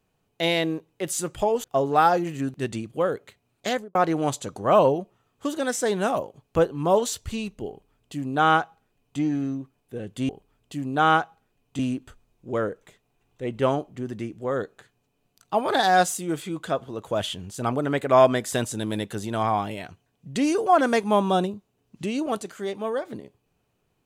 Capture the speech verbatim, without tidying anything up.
And it's supposed to allow you to do the deep work. Everybody wants to grow. Who's going to say no? But most people do not do the deep, do not deep work. They don't do the deep work. I want to ask you a few couple of questions, and I'm going to make it all make sense in a minute because you know how I am. Do you want to make more money? Do you want to create more revenue?